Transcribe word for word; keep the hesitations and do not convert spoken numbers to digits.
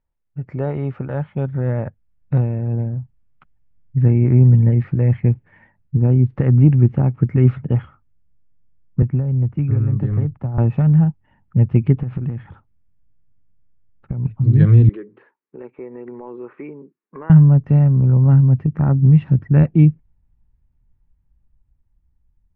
بتلاقي في الآخر آه آه، زي ايه بنلاقي في الآخر؟ زي التقدير بتاعك بتلاقيه في الآخر. بتلاقي النتيجة اللي مم، انت جميل. تعبت عشانها نتيجتها في الآخر. فاهم قصدي؟ جميل جدا. لكن الموظفين مهما تعمل ومهما تتعب مش هتلاقي